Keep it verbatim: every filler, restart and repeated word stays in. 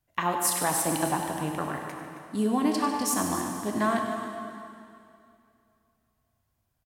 out stressing about the paperwork. You want to talk to someone, but not